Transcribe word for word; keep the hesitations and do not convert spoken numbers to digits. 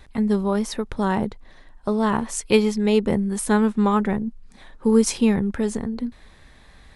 And the voice replied, "Alas, it is Mabon, the son of Modron, who is here imprisoned."